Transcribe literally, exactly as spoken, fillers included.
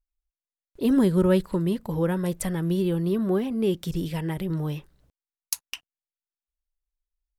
Ĩmwe igũrũ wa ikũmi kũhũra maita na mirioni ĩmwe nĩ ngiri igana rĩmwe.